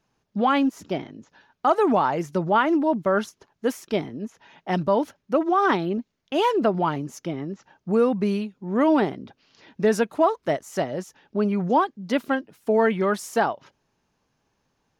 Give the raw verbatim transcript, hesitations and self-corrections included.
wineskins. Otherwise, the wine will burst the skins, and both the wine and the wineskins will be ruined. There's a quote that says, when you want different for yourself,